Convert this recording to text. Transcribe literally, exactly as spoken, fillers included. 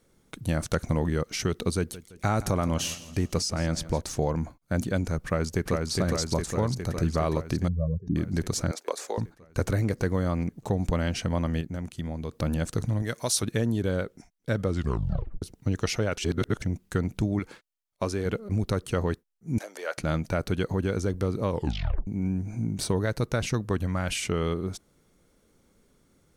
nyelvtechnológia, sőt, az egy általános data science platform, egy enterprise data, data science platform, data, tehát egy vállalati, vállalati data science platform. Tehát rengeteg olyan komponense van, ami nem kimondottan nyelvtechnológia. Az, hogy ennyire ebbe az ürőben, mondjuk a saját sédőkünkön túl azért mutatja, hogy nem véletlen. Tehát, hogy, hogy ezekben az a szolgáltatásokban, hogy a más